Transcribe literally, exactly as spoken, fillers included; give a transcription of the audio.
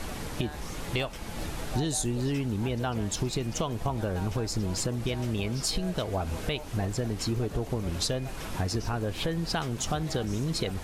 一六，日时日运里面让你出现状况的人会是你身边年轻的晚辈，男生的机会多过女生，还是他的身上穿着明显